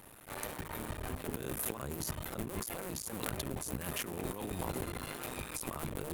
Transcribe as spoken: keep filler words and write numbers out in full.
The bird flies and looks very similar to its natural role model. Smart bird